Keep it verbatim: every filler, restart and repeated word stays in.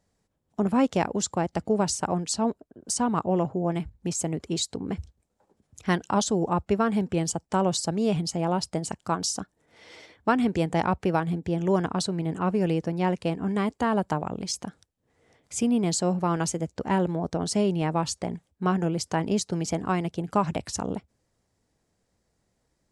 On vaikea uskoa, että kuvassa on sa- sama olohuone, missä nyt istumme. Hän asuu appivanhempiensa talossa miehensä ja lastensa kanssa. Vanhempien tai appivanhempien luona asuminen avioliiton jälkeen on näet täällä tavallista. Sininen sohva on asetettu L-muotoon seiniä vasten, mahdollistaen istumisen ainakin kahdeksalle.